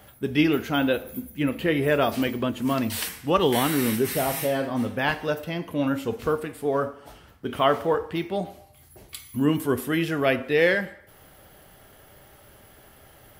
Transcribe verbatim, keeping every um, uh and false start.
the dealer trying to, you know, tear your head off and make a bunch of money. What a laundry room this house has on the back left-hand corner, so perfect for the carport people. Room for a freezer right there.